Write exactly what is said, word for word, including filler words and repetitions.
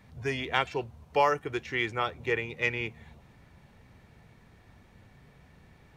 the actual bark of the tree is not getting any